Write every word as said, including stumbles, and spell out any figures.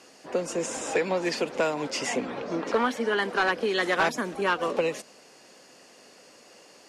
Entonces hemos disfrutado muchísimo. ¿Cómo ha sido la entrada aquí, la llegada ah, a Santiago? Pres-